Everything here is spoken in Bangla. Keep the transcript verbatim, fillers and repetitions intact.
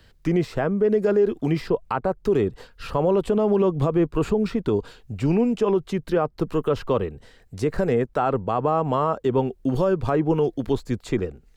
তিনি শ্যাম বেনেগালের উনিশশো আটাত্তরের সমালোচনামূলকভাবে প্রশংসিত জুনুন চলচ্চিত্রে আত্মপ্রকাশ করেন, যেখানে তাঁর বাবা মা এবং উভয় ভাইবোনও উপস্থিত ছিলেন।